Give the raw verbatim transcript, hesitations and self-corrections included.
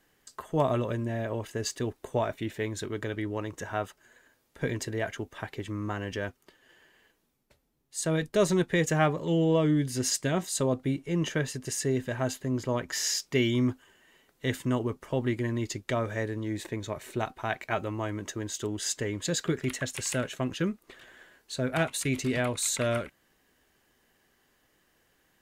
quite a lot in there, or if there's still quite a few things that we're going to be wanting to have put into the actual package manager. So it doesn't appear to have loads of stuff, so I'd be interested to see if it has things like Steam. If not, we're probably going to need to go ahead and use things like Flatpak at the moment to install Steam. So let's quickly test the search function. So appctl search.